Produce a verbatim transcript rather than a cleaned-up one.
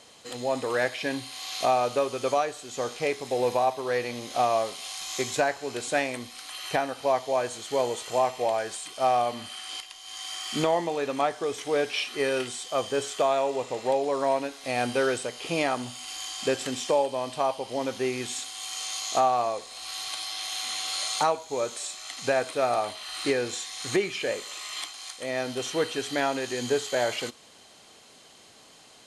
in one direction, uh, though the devices are capable of operating uh, exactly the same counterclockwise as well as clockwise. Um, normally the micro switch is of this style with a roller on it, and there is a cam that's installed on top of one of these uh, outputs that uh, is V-shaped, and the switch is mounted in this fashion.